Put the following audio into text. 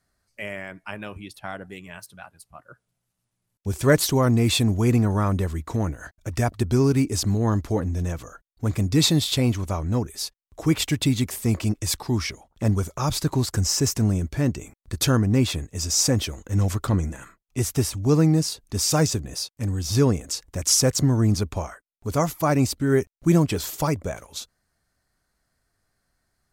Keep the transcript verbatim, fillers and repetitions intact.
And I know he's tired of being asked about his putter. With threats to our nation waiting around every corner, adaptability is more important than ever. When conditions change without notice, quick strategic thinking is crucial. And with obstacles consistently impending, determination is essential in overcoming them. It's this willingness, decisiveness, and resilience that sets Marines apart. With our fighting spirit, we don't just fight battles.